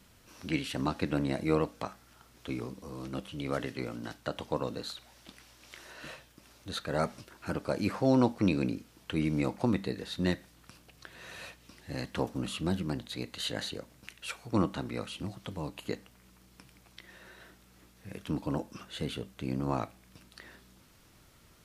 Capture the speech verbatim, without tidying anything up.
ギリシャ、マケドニア、ヨーロッパという後に言われるようになったところです。ですからはるか違法の国々という意味を込めてですね、遠くの島々に告げて知らせよ、諸国の民よ、主の言葉を聞け。いつもこの聖書っていうのは